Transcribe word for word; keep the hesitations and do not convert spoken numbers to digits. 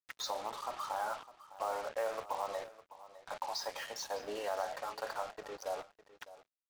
Son autre frère, Paul L. Browning, a consacré sa vie à la cartographie des Alpes.